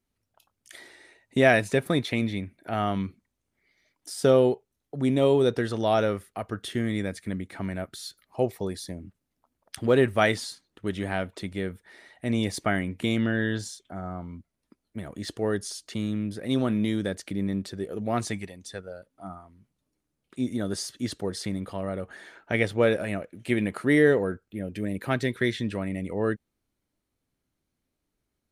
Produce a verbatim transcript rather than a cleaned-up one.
Yeah, it's definitely changing. Um, so we know that there's a lot of opportunity that's going to be coming up, s- hopefully soon. What advice would you have to give any aspiring gamers, um, you know, esports teams, anyone new that's getting into the wants to get into the um, e- you know, this esports scene in Colorado? I guess what you know, giving a career or you know, doing any content creation, joining any org.